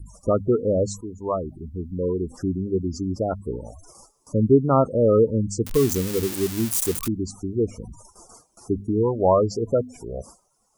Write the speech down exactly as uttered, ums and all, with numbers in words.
Doctor S was right in his mode of treating the disease after all, and did not err in supposing that it would reach the predisposition. The cure was effectual.